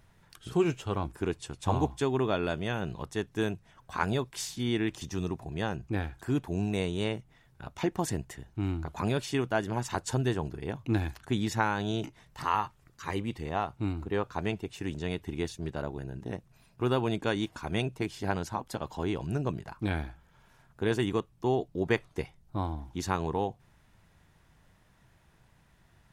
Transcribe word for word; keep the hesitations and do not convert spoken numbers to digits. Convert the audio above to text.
소주처럼. 그렇죠. 전국적으로 어. 가려면 어쨌든 광역시를 기준으로 보면 네. 그 동네에 팔 퍼센트, 음. 그러니까 광역시로 따지면 한 사천 대 정도예요. 네. 그 이상이 다 가입이 돼야 음. 그래요. 가맹택시로 인정해 드리겠습니다라고 했는데 그러다 보니까 이 가맹택시 하는 사업자가 거의 없는 겁니다. 네. 그래서 이것도 오백 대 어. 이상으로